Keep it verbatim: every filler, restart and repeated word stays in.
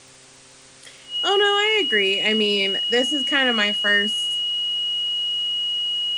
Oh, no, I agree. I mean, this is kind of my first